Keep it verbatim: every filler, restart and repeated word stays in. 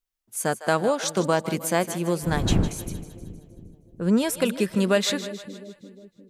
от того, чтобы отрицать его значимость. В нескольких небольших